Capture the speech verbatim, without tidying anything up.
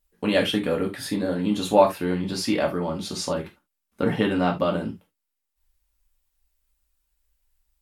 when you actually go to a casino and you just walk through and you just see everyone's just like they're hitting that button.